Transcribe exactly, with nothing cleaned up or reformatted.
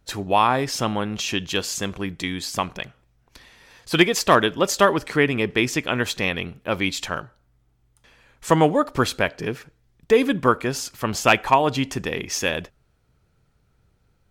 to why someone should just simply do something. So to get started, let's start with creating a basic understanding of each term. From a work perspective, David Burkus from Psychology Today said,